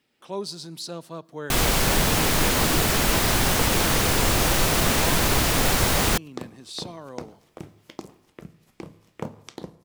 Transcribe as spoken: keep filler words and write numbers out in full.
closes himself up where and his sorrow